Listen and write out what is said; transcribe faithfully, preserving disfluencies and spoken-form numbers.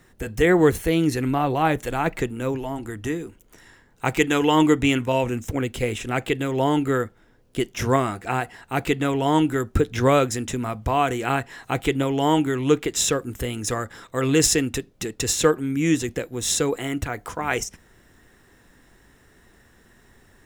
that there were things in my life that I could no longer do. I could no longer be involved in fornication. I could no longer get drunk. I, I could no longer put drugs into my body. I, I could no longer look at certain things or, or listen to, to, to certain music that was so anti-Christ.